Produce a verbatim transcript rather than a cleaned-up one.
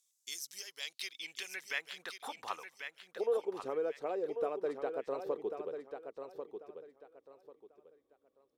SBI ব্যাংকের internet ব্যাংকিংটা খুব ভালো। কোনো রকম ঝামেলা ছাড়াই আমি তাড়াতাড়ি টাকা ট্রান্সফার করতে পারি টাকা ট্রান্সফার করতে পারি টাকা ট্রান্সফার করতে পারি